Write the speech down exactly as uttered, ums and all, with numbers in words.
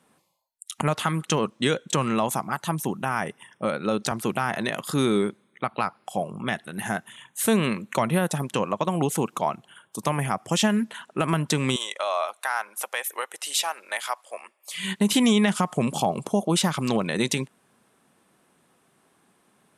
เราทำโจทย์เยอะจนเราสามารถทำสูตรได้เออเราจำสูตรได้อันนี้คือหลักๆของแมทนะฮะซึ่งก่อนที่เราจะทำโจทย์เราก็ต้องรู้สูตรก่อนถูกต้องไหมครับเพราะฉะนั้นแล้วมันจึงมีเอ่อการ space repetition นะครับผมในที่นี้นะครับผมของพวกวิชาคำนวณเนี่ยจริงๆ